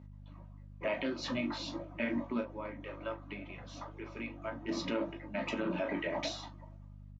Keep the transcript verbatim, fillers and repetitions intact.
Rattlesnakes tend to avoid developed areas, preferring undisturbed natural habitats.